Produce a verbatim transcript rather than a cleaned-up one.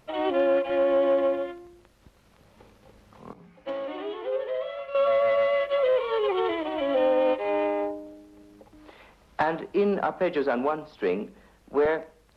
And in arpeggios on one string, where